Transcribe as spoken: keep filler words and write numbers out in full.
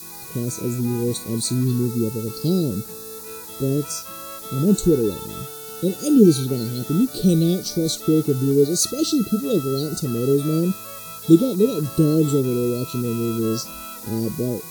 cast as the worst M C U movie of all time. But I'm on Twitter right now, and I knew this was gonna happen. You cannot trust critical viewers, especially people like Rotten Tomatoes, man. They got they got dogs over there watching their movies. Uh, but